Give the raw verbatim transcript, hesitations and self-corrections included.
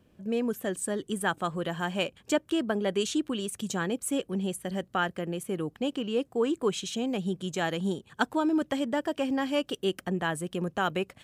में मुसलसल इजाफा हो रहा है, जबकि बांग्लादेशी पुलिस की जानिब से उन्हें सरहद पार करने से रोकने के लिए कोई कोशिशें नहीं की जा रही। अक़वाम मुत्तहिदा का कहना है कि एक अंदाजे के मुताबिक